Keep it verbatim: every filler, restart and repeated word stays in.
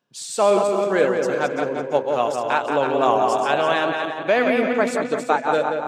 So thrilled to have you on the podcast at long last, and I am very impressed with the fact that